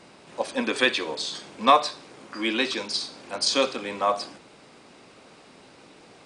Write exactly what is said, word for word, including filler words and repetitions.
of individuals, not religions, and certainly not